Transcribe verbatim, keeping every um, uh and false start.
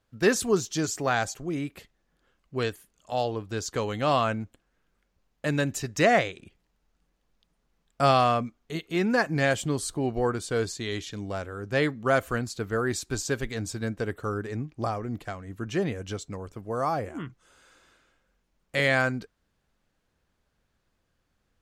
this was just last week with all of this going on. And then today, um, in that National School Board Association letter, they referenced a very specific incident that occurred in Loudoun County, Virginia, just north of where I am. Hmm. And